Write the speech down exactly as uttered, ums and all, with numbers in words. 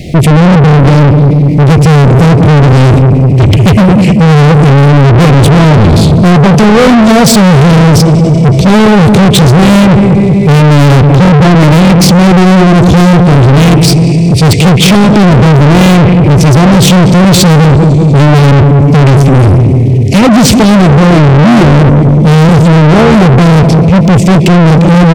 which are all going to get to that part of the as well. But the ring also has a player, the coach's name, and the club number eight, maybe you want to call it, there's an eight. It says keep chopping above the name, and it says M S U thirty-seven and thirty-three. I just found it very weird, uh, if you're worried about people thinking that